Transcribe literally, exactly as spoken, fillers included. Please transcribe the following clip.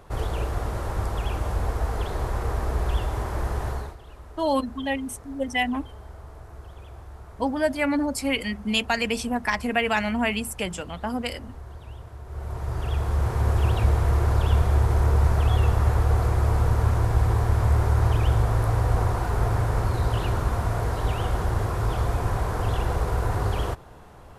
তো ওইগুলা রিস্কি হয়ে যায় না? ওগুলো যেমন হচ্ছে নেপালে বেশিরভাগ কাঠের বাড়ি বানানো হয় রিস্কের জন্য, তাহলে